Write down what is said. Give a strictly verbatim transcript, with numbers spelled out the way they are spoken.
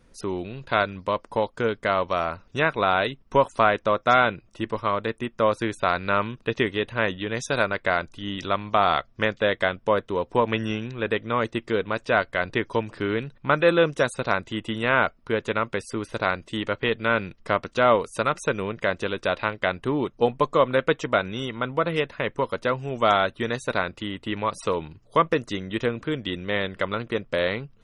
สูงท่านบ๊อบคอกเกอร์กล่าวว่ายากหลายพวกฝ่ายต่อต้านที่พวกเขาได้ติดต่อสื่อสารนําได้ถูกเฮ็ดให้อยู่ในสถานการณ์ที่ลําบากแม้แต่การปล่อยตัวพวกแม่หญิงและเด็กน้อยที่เกิดมาจากการถูกข่มขืนมันได้เริ่มจากสถานที่ที่ยากเพื่อจะนําไปสู่สถานที่ประเภทนั้นข้าพเจ้าสนับสนุนการเจรจาทางการทูตองค์ประกอบในปัจจุบันนี้มันบ่ได้เฮ็ดให้พวกเขาเจ้าฮู้ว่าอยู่ในสถานที่ที่เหมาะสมความเป็นจริงอยู่เทิงพื้นดินแม่นกําลังเปลี่ยนแปลง